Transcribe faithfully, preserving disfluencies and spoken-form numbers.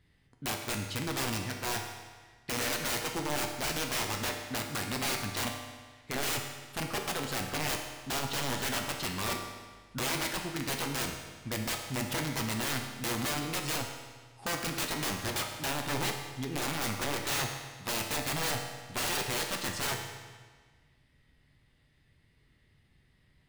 đạt gần chín mươi ba nghìn ha. Tỷ lệ đất đai các khu công nghiệp đã đi vào hoạt động đạt bảy mươi ba phần trăm. Hiện nay, phân khúc bất động sản công nghiệp đang trong một giai đoạn phát triển mới. Đối với các khu kinh tế trọng điểm, miền Bắc, miền Trung và miền Nam đều mang những nét riêng. Khu kinh tế trọng điểm phía Bắc đang thu hút những nhóm ngành công nghệ cao và tiên tiến hơn với lợi thế phát triển xa.